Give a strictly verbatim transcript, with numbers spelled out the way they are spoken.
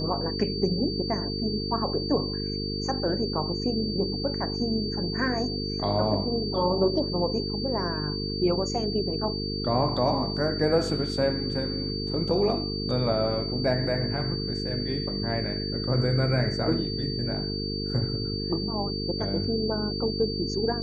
gọi là kịch tính với cả phim khoa học viễn tưởng. Sắp tới thì có cái phim Điệp vụ bất khả thi phần hai, nó nó nối tiếp vào một thì không biết là Hiếu có xem phim đấy không? Có có cái cái đó xem xem xem hứng thú lắm, nên là cũng đang đang háo hức để xem cái phần hai này, coi tên nó ra làm sao, diễn biến thế nào. Đúng rồi, với cả cái phim uh, Công viên Kỷ Sú Đăng